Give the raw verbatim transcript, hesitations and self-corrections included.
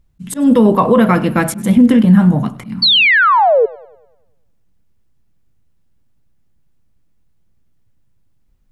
집중도가 오래 가기가 진짜 힘들긴 한 것 같아요.